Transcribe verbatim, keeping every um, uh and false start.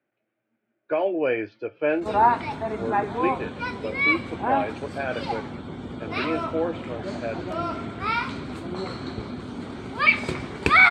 Galway's defense were depleted, but food supplies were adequate, and reinforcements had